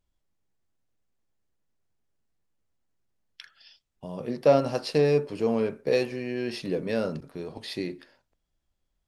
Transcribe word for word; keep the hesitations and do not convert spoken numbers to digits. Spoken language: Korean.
어, 일단 하체 부종을 빼주시려면 그 혹시